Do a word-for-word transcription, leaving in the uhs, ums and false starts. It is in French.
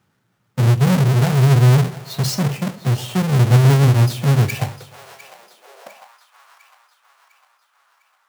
Le don de l'Argenteuil se situe au sud de l'agglomération de Chartres.